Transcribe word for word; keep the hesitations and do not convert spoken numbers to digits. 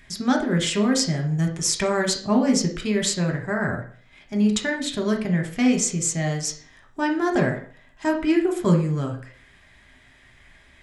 His mother assures him that the stars always appear so to her, and he turns to look in her face. He says, "Why, Mother, how beautiful you look."